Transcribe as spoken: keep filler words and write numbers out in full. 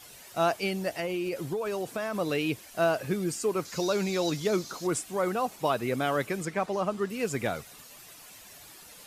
uh, in a royal family uh, whose sort of colonial yoke was thrown off by the Americans a couple of hundred years ago.